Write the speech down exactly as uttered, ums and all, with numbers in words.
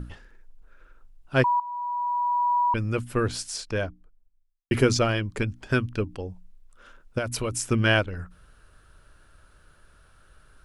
I in the first step, because I am contemptible. That's what's the matter.